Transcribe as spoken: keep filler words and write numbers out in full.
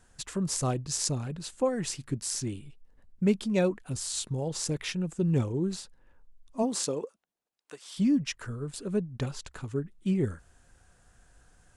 from side to side as far as he could see, making out a small section of the nose, also the huge curves of a dust-covered ear.